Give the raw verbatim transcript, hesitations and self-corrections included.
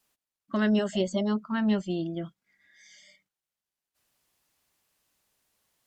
come mio figlio, sei mio- come mio figlio.